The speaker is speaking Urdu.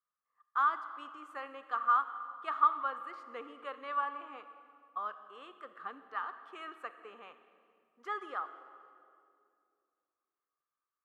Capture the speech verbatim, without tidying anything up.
آج پی ٹی سر نے کہا کہ ہم ورزش نہیں کرنے والے ہیں اور ایک گھنٹہ کھیل سکتے ہیں، جلدی آؤ۔